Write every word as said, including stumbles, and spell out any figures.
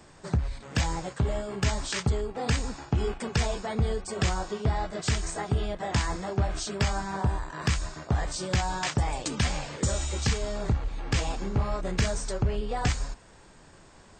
Got a clue what you're doing. You can play brand new to all the other chicks out here, but I know what you are, what you are, baby. Look at you, getting more than just a re-up.